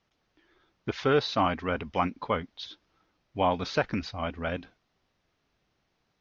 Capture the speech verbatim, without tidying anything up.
The first side read blank quotes, while the second side read: